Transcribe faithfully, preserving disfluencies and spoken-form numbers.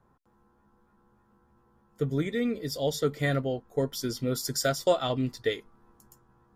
The Bleeding is also Cannibal Corpse's most successful album to date.